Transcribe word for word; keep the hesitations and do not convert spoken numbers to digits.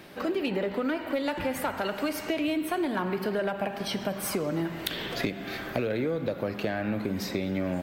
Condividere con noi quella che è stata la tua esperienza nell'ambito della partecipazione. Sì, allora io da qualche anno che insegno